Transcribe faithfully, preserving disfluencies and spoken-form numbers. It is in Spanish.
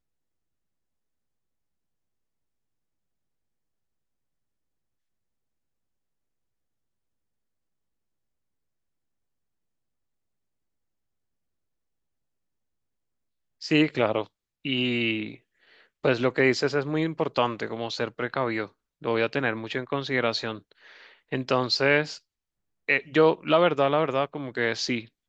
Sí, claro. Y pues lo que dices es muy importante, como ser precavido. Lo voy a tener mucho en consideración. Entonces, eh, yo, la verdad, la verdad, como que sí.